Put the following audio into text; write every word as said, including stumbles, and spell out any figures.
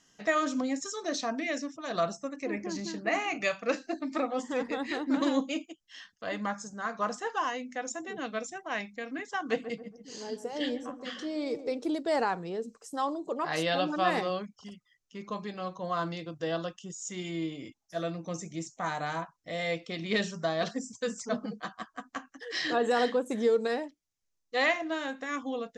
Até hoje de manhã, vocês vão deixar mesmo? Eu falei, Laura, você tá querendo que a gente nega pra, pra você não ir? Aí Marcos disse, não, agora você vai, não quero saber não, agora você vai, não quero nem saber. Mas é isso, tem que, tem que liberar mesmo, porque senão não, não Aí ela acostuma, né? falou que, que combinou com um amigo dela que se ela não conseguisse parar, é, que ele ia ajudar ela a estacionar. Mas ela conseguiu, né? É, na, até a rua